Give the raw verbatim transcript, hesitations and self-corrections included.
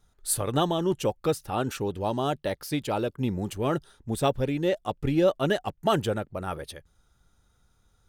સરનામાનું ચોક્કસ સ્થાન શોધવામાં ટેક્સી ચાલકની મૂંઝવણ મુસાફરીને અપ્રિય અને અપમાનજનક બનાવે છે.